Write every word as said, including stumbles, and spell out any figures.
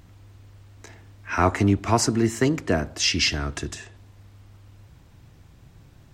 "How can you possibly think that?" she shouted.